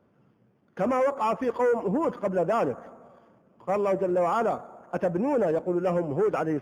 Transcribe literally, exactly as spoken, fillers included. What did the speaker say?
كما وقع في قوم هود قبل ذلك. قال الله جل وعلا: أتبنون، يقول لهم هود عليه